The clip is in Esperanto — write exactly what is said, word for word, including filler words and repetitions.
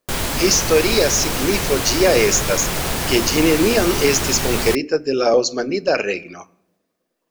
Historia signifo ĝia estas, ke ĝi neniam estis konkerita de la Osmanida Regno.